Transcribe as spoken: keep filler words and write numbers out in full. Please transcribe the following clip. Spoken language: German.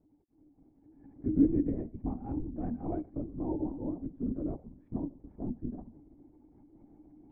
Gewöhne dir endlich mal an, deinen Arbeitsplatz sauber vor, zu hinterlassen. Schnauze, Franz wieder.